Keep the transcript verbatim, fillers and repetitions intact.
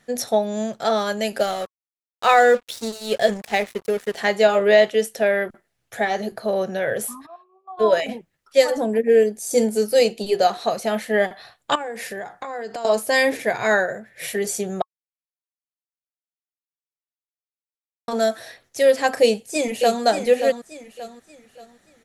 从呃那个 R P N 开始，就是它叫 Register Practical Nurse。对，哦，现在统治是薪资最低的，好像是二十二到三十二时薪吧。就是它可以晋升的，就是